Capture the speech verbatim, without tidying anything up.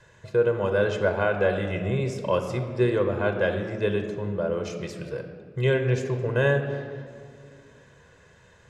داره مادرش به هر دلیلی نیست، آسیب دیده یا به هر دلیلی دلتون براش میسوزه. میارینش تو خونه،